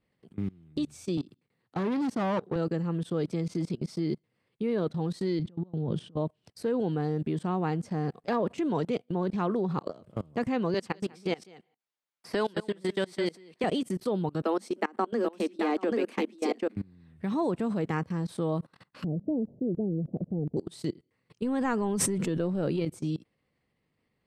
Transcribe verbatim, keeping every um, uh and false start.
一起呃，因为那时候我有跟他们说一件事情是，因为有同事就问我说，所以我们比如说要完成要我去某一店某一条路好了、嗯、要开某一个产品线，所以我们是不是就是要一直做某个东西达到那个 K P I 就被看见、嗯、然后我就回答他说好像是但也好像不是，因为大公司绝对会有业绩